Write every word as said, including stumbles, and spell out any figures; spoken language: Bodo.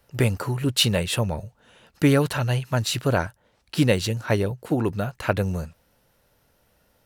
बेंकखौ लुथिनाय समाव बेयाव थानाय मानसिफोरा गिनायजों हायाव खुग्लुबना थादोंमोन।